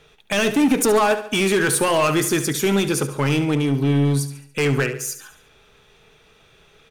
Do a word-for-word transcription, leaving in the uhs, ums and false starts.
And I think it's a lot easier to swallow. Obviously, it's extremely disappointing when you lose a race.